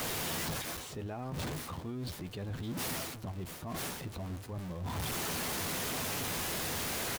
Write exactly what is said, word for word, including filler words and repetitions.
Ces larves creusent des galeries dans les pins et dans le bois mort.